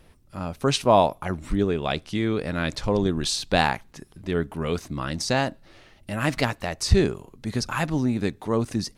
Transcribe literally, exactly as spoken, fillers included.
uh, first of all, I really like you, and I totally respect their growth mindset. And I've got that too, because I believe that growth is